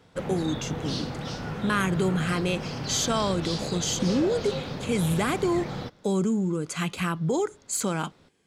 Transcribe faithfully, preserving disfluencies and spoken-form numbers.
اوج بود. مردم همه شاد و خوشنود که زد و غرور و تکبر سراغ